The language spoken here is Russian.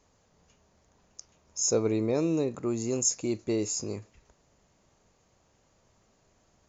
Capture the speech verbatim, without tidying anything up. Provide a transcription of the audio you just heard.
современные грузинские песни